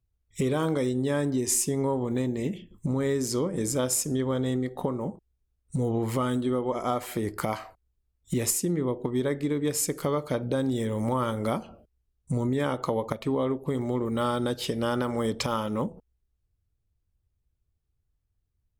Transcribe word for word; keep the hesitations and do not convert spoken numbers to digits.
era nga y'ennyanja esinga obunene mu ezo ezasimibwa n'emikono mu buvanjuba bwa Afrika. Yasimibwa ku biragiro bya Ssekabaka Daniel Mwanga mu myaka wakati wa lukumi mu lunaana kinaana mu etaano